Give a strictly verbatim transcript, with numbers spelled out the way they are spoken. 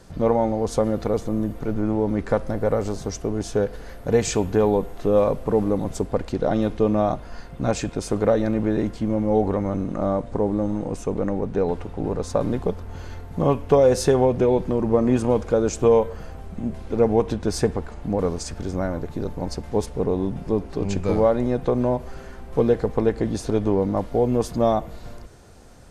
Нормално во самиот раздолник предвидуваме и катна гаража со што би се решил дел од проблемот со паркирањето на нашите сограѓани, бидејќи имаме огромен проблем, особено во делот околу расадникот. Но тоа е се во делот на урбанизмот, каде што работите сепак мора да си признаеме дека идат малце поспоро од, од очекувањето, но полека полека ги средуваме. А по однос на